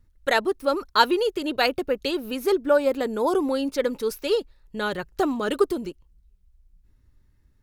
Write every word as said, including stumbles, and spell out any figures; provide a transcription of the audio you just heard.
ప్రభుత్వం అవినీతిని బయటపెట్టే విజిల్ బ్లోయర్ల నోరు మూయించడం చూస్తే నా రక్తం మరుగుతుంది.